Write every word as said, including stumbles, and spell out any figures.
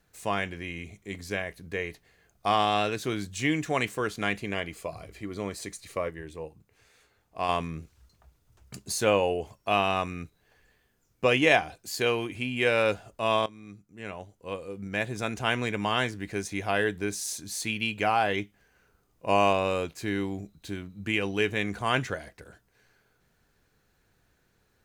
find the exact date. Uh, this was June twenty-first, nineteen ninety-five. He was only sixty-five years old. Um, so, um, but yeah, so he, uh, um, you know, uh, met his untimely demise because he hired this seedy guy, uh, to, to be a live-in contractor.